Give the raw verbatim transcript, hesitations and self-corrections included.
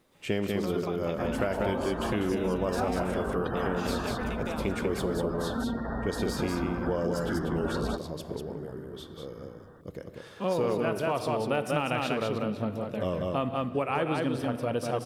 James, James was uh, attracted to or less on after her appearance at the Teen Choice Awards, just as he was to the nurses at the hospital while Mary was. Uh, okay, okay. Oh, so that's, that's possible. possible. That's, that's not, not actually what I was going to talk about there. Oh, um, um, what I was going to talk about is how